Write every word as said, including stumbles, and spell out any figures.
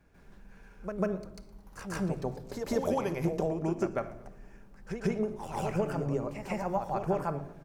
มันมันทำไมโจ๊กพี่พูดยังไงให้โจ๊กรู้สึกแบบเฮ้ยมึงขอโทษคำเดียวแค่คำว่าขอโทษคำ